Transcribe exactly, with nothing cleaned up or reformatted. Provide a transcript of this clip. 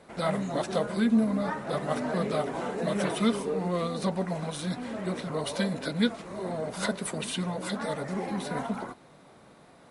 дар мактабҳои меонад дар дар мадрасаҳои забони омӯзӣ ё ки ба воситаи интернет хати форсиро хати арабиро омӯзӣ мекунанд.